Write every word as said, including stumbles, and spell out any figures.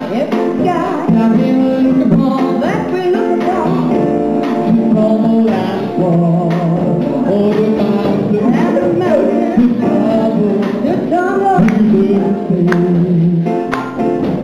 Every guy I've been looking for, that we look for, from the last war, all the time to have a motive, to travel, to travel, to stay.